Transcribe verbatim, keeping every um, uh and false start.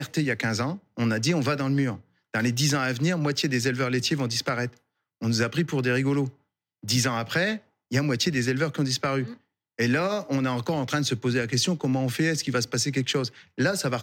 il y a quinze ans, on a dit on va dans le mur. Dans les dix ans à venir, moitié des éleveurs laitiers vont disparaître. On nous a pris pour des rigolos. Dix ans après, il y a moitié des éleveurs qui ont disparu. Mmh. Et là, on est encore en train de se poser la question, comment on fait ? Est-ce qu'il va se passer quelque chose ? Là, ça va